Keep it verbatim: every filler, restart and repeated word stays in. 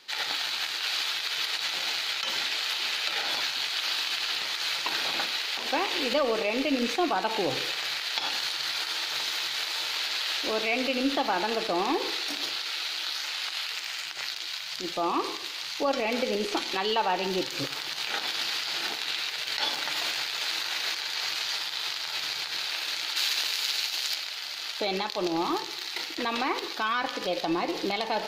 இப்போ இதை ஒரு ரெண்டு நிமிஷம் வதக்குவோம். ஒரு ரெண்டு நிமிஷம் வதங்கட்டும். இப்போ ஒரு ரெண்டு நிமிஷம் நல்லா வதங்கிடுச்சு. இப்போ என்ன பண்ணுவோம், நம்ம காரத்துக்கு ஏற்ற மாதிரி மிளகாய்